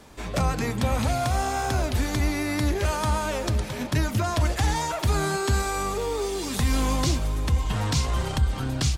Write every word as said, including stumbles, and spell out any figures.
I leave my heart behind if I would ever lose you.